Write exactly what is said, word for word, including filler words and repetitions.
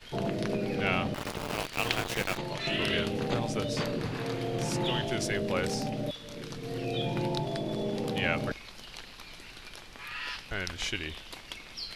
Yeah. I don't actually have a phobia. What the hell is this? It's going to the same place. Yeah, kind of shitty.